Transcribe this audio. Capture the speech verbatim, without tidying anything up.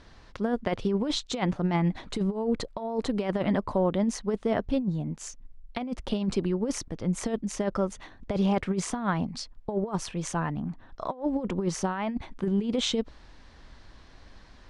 that he wished gentlemen to vote altogether in accordance with their opinions, and it came to be whispered in certain circles that he had resigned, or was resigning, or would resign the leadership